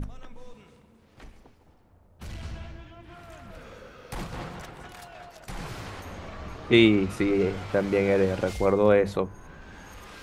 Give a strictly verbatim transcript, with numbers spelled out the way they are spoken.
Sí, sí, también eres, recuerdo eso.